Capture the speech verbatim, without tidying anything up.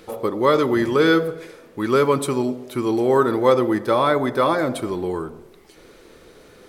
But whether we live, we live unto the, to the Lord, and whether we die, we die unto the Lord.